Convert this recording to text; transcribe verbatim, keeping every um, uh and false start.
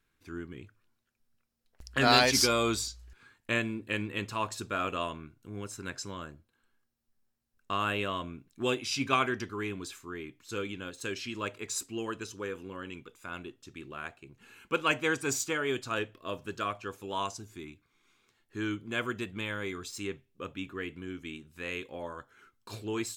through me. And nice. Then she goes and, and, and talks about, um, what's the next line? I, um, well, she got her degree and was free. So, you know, so she like explored this way of learning, but found it to be lacking. But like, there's this stereotype of the doctor of philosophy who never did marry or see a, a B-grade movie. They are cloistered